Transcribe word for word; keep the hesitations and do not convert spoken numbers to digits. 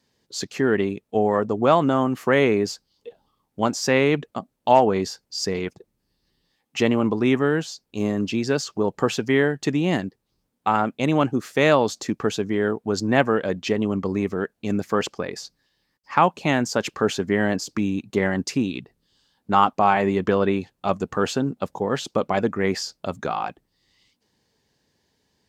security, or the well-known phrase, once saved, always saved. Genuine believers in Jesus will persevere to the end. Um, anyone who fails to persevere was never a genuine believer in the first place. How can such perseverance be guaranteed? Not by the ability of the person, of course, but by the grace of God.